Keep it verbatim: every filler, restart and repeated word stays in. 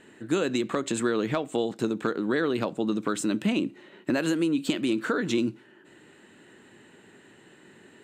good, the approach is rarely helpful to the per rarely helpful to the person in pain. And that doesn't mean you can't be encouraging,